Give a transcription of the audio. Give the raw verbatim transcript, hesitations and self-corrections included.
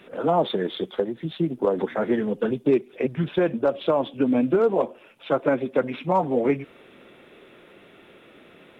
là, c'est, c'est très difficile, quoi. Il faut changer les mentalités. Et du fait d'absence de main-d'œuvre, certains établissements vont réduire